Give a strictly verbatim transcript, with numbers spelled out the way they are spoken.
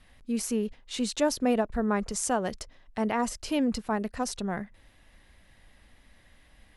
You see, she's just made up her mind to sell it, and asked him to find a customer.